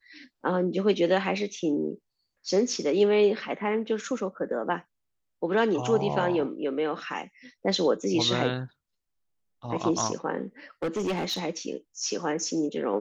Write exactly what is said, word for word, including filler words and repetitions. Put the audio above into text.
然后你就会觉得还是挺神奇的，因为海滩就触手可得吧。我不知道你住的地方有、哦、有没有海，但是我自己是还还挺喜欢、哦哦哦、我自己还是还挺喜欢悉尼这种